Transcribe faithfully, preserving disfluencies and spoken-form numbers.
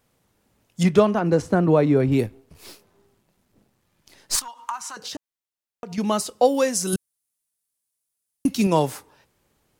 You don't understand why you're here. So as a child, you must always live thinking of